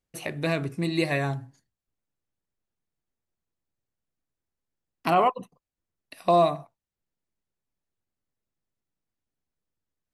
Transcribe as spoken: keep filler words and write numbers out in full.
بتحبها بتميل ليها يعني. انا برضه. اه.